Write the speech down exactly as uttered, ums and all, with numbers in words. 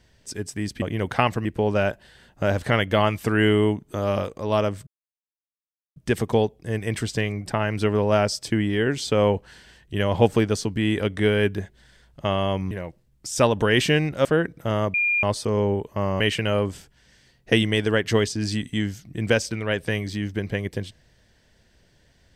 It's, it's these people, you know, come from people that uh, have kind of gone through uh, a lot of difficult and interesting times over the last two years. So, you know, hopefully this will be a good, um, you know, celebration effort. Uh, also, uh, information of, hey, you made the right choices. You, you've invested in the right things. You've been paying attention.